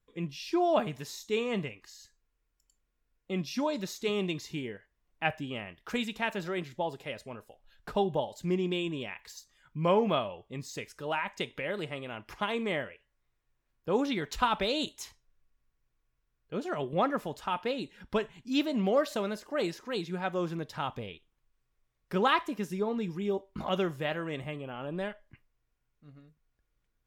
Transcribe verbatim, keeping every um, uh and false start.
Enjoy the standings. Enjoy the standings here at the end. Crazy Cats as Rangers, Balls of Chaos, wonderful. Cobalts, Mini Maniacs, Momo in six, Galactic barely hanging on, Primary. Those are your top eight. Those are a wonderful top eight, but even more so, and that's great, it's great, you have those in the top eight. Galactic is the only real other veteran hanging on in there. Mm-hmm.